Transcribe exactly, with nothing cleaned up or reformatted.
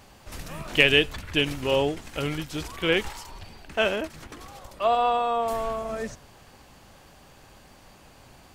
Get it? Didn't roll, only just clicked. Uh. Oh, I